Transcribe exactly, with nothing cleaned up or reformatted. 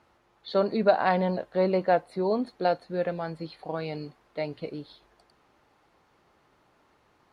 Schon über einen Relegationsplatz würde man sich freuen, denke ich.